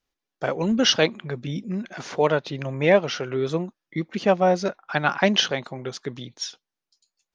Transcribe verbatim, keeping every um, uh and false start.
Bei unbeschränkten Gebieten erfordert die numerische Lösung üblicherweise eine Einschränkung des Gebiets.